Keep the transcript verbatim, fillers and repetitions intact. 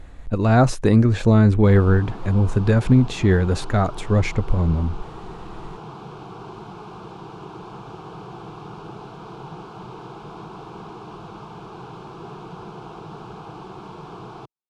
At last the English lines wavered, and with a deafening cheer the Scots rushed upon them.